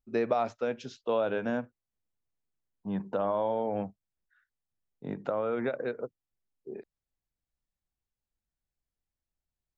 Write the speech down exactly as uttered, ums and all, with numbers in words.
estudei bastante história, né? Então, então eu já, eu-